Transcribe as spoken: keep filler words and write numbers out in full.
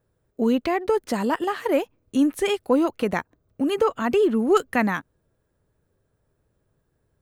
Waiter ᱫᱚ ᱪᱟᱞᱟᱜ ᱞᱟᱦᱟᱨᱮ ᱤᱧ ᱥᱮᱡᱼᱮ ᱠᱚᱭᱚᱜ ᱠᱮᱫᱟ ᱾ ᱩᱱᱤ ᱫᱚ ᱟᱹᱰᱤᱭ ᱨᱩᱣᱟᱹᱜ ᱠᱟᱱᱟ ᱾